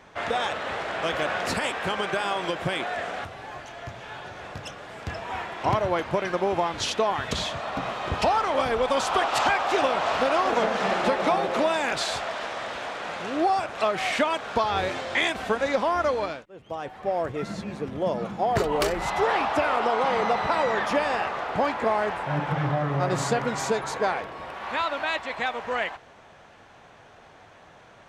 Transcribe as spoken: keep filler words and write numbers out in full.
That like a tank coming down the paint. Hardaway putting the move on Starks. Hardaway with a spectacular maneuver to go glass. What a shot by Anthony Hardaway. By far his season low. Hardaway straight down the lane, the power jam. Point guard on a seven six guy. Now the Magic have a break.